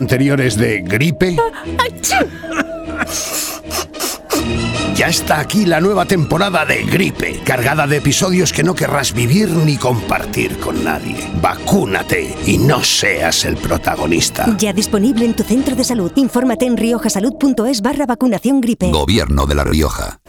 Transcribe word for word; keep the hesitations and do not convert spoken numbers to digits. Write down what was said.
anteriores de gripe? Ya está aquí la nueva temporada de Gripe, cargada de episodios que no querrás vivir ni compartir con nadie. Vacúnate y no seas el protagonista. Ya disponible en tu centro de salud. Infórmate en riojasalud punto es barra vacunación gripe. Gobierno de La Rioja.